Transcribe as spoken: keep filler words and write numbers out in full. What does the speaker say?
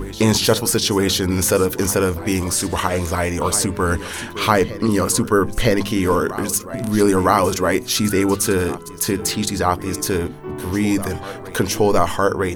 in stressful situations instead of instead of being super high anxiety or super high, you know, super panicky or just really aroused, right? She's able to to teach these athletes to breathe and control that heart rate.